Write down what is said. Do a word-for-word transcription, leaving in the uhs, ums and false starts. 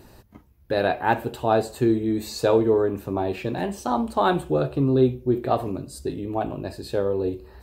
better advertise to you, sell your information, and sometimes work in league with governments that you might not necessarily